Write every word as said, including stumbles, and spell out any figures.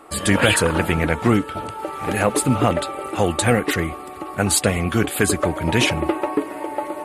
do better living in a group. It helps them hunt, hold territory, and stay in good physical condition.